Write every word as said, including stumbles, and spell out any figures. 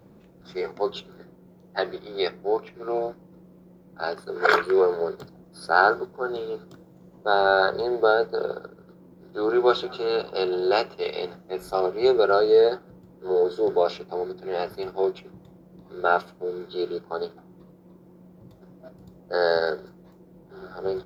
که حکم طبیعی حکم رو از موضوعمون سلب کنیم و این باید جوری باشه که علت انحصاری برای موضوع باشه تا ما میتونیم از این حکم مفهوم گیری کنیم. همین